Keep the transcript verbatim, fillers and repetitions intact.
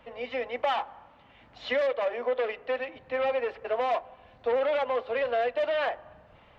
にじゅうにパーセント しようということを言ってる、言ってるわけですけども、ところがもうそれが成り立たない。